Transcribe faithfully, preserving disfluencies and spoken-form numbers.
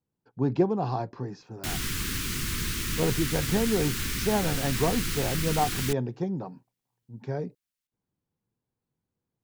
We're given a high priest for that. But if you continually sin and, and gross sin, you're not to be in the kingdom. Okay?